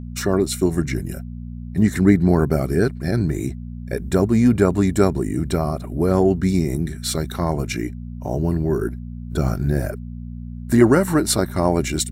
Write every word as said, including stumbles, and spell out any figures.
Charlottesville, Virginia, and you can read more about it and me at w w w dot wellbeing psychology, all one word, dot net. The irreverent psychologist